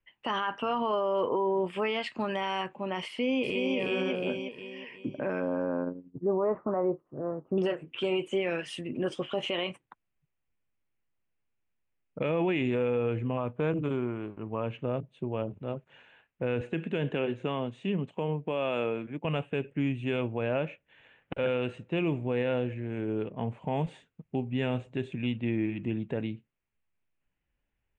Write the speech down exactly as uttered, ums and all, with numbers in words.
par rapport au, au voyage qu'on a qu'on a fait et, et, et, euh, le voyage qu'on avait euh, qui nous a- qui avait été euh, celui- notre préféré. Euh, oui, euh, je me rappelle de le voyage là, ce voyage-là. Euh, c'était plutôt intéressant. Si je me trompe pas, euh, vu qu'on a fait plusieurs voyages, euh, c'était le voyage euh, en France ou bien c'était celui de, de l'Italie.